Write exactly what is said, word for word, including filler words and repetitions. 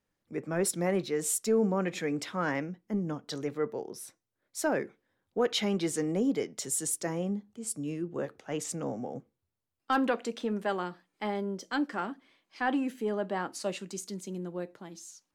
with most managers still monitoring time and not deliverables. So, what changes are needed to sustain this new workplace normal? I'm Doctor Kim Vella, and Anka, how do you feel about social distancing in the workplace?